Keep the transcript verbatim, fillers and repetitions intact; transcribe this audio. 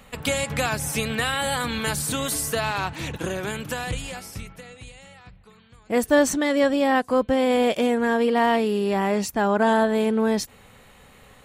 Que casi nada me asusta, reventaría si te viera con... Esto es Mediodía Cope en Ávila y a esta hora de nuestro